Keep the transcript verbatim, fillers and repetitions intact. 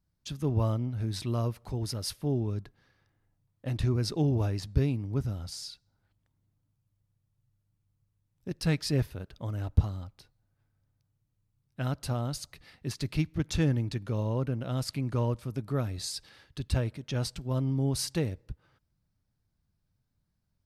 of the one whose love calls us forward and who has always been with us. It takes effort on our part. Our task is to keep returning to God and asking God for the grace to take just one more step